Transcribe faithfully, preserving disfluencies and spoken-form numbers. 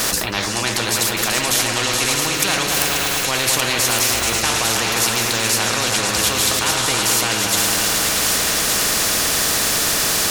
En algún momento les explicaremos, si no lo tienen muy claro, cuáles son esas etapas de crecimiento y desarrollo, esos updates al